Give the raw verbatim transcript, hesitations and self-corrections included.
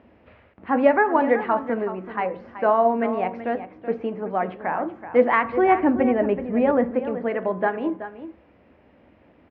Have you ever wondered how some movies hire so many extras for scenes with large crowds? There's actually a company that makes realistic inflatable dummies